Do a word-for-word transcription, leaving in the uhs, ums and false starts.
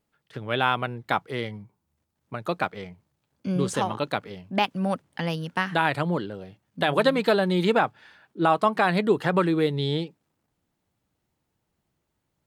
ถึงเวลามันกลับเองมันก็กลับเองดูดเสร็จมันก็กลับเองแบตหมดอะไรอย่างงี้ป่ะได้ทั้งหมดเลยแต่มันก็จะมีกรณีที่แบบเราต้องการให้ดูดแค่บริเวณนี้